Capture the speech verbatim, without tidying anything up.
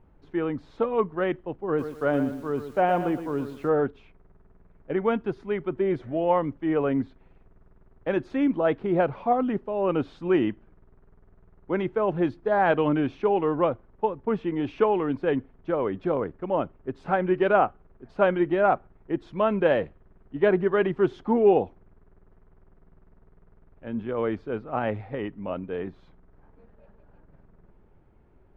feeling so grateful for his friends, for his family, for his church. And he went to sleep with these warm feelings. And it seemed like he had hardly fallen asleep when he felt his dad on his shoulder, pushing his shoulder and saying, Joey, Joey, come on, it's time to get up. It's time to get up. It's Monday. You got to get ready for school. And Joey says, I hate Mondays.